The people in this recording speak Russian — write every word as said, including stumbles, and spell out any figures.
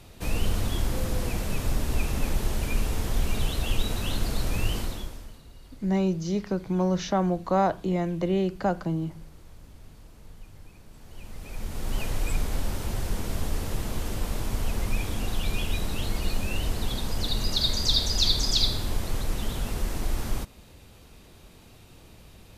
найди как малыша мука и андрей как они